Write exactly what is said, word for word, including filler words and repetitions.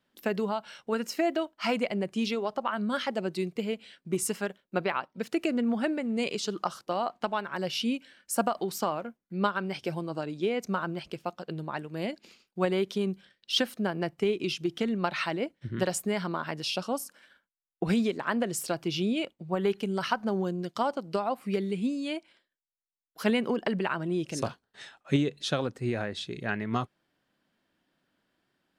تفادوها وتتفادوا هيدي النتيجة. وطبعا ما حدا بده ينتهي بصفر مبيعات. بفتكر من مهم نناقش الأخطاء طبعا على شيء سبق وصار، ما عم نحكي هون نظريات، ما عم نحكي فقط إنه معلومات، ولكن شفنا نتائج بكل مرحلة درسناها مع هذا الشخص وهي اللي عندها الاستراتيجية، ولكن لاحظنا وين نقاط الضعف يلي هي خلينا نقول قلب العملية كلها. صح، هي شغلة هي هاي الشيء، يعني ما